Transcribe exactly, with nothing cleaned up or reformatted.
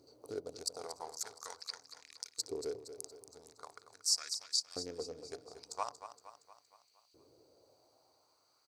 który będzie sterował cyrkokiem, który wynikał z sesji. To nie może być jeden, dwa.